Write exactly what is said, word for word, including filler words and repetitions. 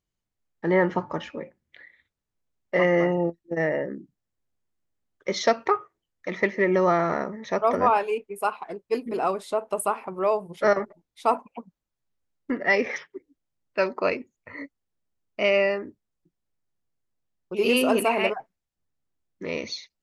خلينا نفكر شوية. فكر. آه آه، الشطة، الفلفل اللي هو شطة برافو ده. عليكي، صح، الفلفل او الشطة، صح، برافو، اه. شاطر شاطر. ايوه. طب كويس. آه، قولي لي ايه سؤال سهل الحاجة؟ بقى. ماشي.